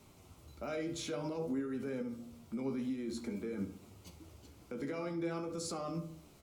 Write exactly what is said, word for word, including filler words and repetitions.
Age shall not weary them, nor the years condemn. At the going down of the sun,